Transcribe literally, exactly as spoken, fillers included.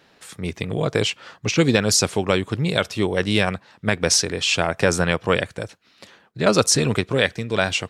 meeting volt, és most röviden összefoglaljuk, hogy miért jó egy ilyen megbeszéléssel kezdeni a projektet. Ugye az a célunk egy projekt indulásakor,